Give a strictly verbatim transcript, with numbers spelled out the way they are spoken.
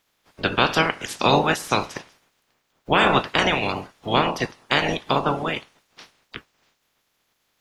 The butter is always salted. Why would anyone want it any other way?